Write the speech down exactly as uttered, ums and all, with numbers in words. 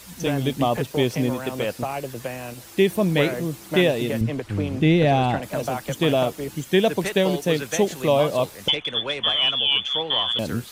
tænke lidt meget på spidsen ind i debatten. Det formatet derinde, det er, altså, du stiller, du stiller bogstaveligt talt to fløje op.